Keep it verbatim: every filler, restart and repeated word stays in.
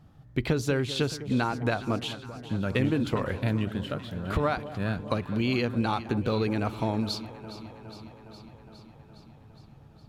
Because there's just not that much like inventory. And new construction, right? Correct. Yeah. Like we have not been building enough homes